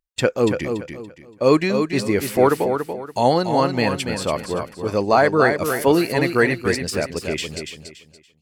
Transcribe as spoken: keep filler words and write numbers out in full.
to Odoo. Odoo is the affordable, all-in-one management software with a library of fully integrated business applications.